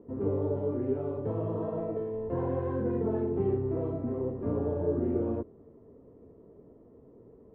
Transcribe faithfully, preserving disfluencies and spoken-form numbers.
Glory above, everybody give from your glory above.